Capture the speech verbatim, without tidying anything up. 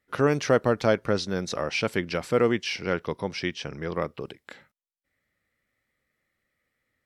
Current tripartite presidents are Shefik Džaferović, Željko Komšić, and Milorad Dodik.